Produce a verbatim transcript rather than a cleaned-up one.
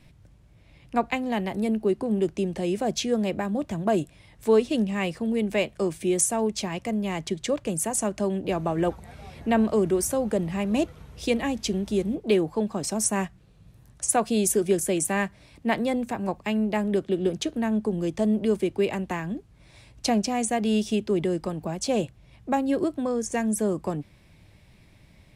Ngọc Anh là nạn nhân cuối cùng được tìm thấy vào trưa ngày ba mươi mốt tháng bảy, với hình hài không nguyên vẹn ở phía sau trái căn nhà trực chốt cảnh sát giao thông đèo Bảo Lộc, nằm ở độ sâu gần hai mét, khiến ai chứng kiến đều không khỏi xót xa. Sau khi sự việc xảy ra, nạn nhân Phạm Ngọc Anh đang được lực lượng chức năng cùng người thân đưa về quê an táng. Chàng trai ra đi khi tuổi đời còn quá trẻ, bao nhiêu ước mơ dang dở còn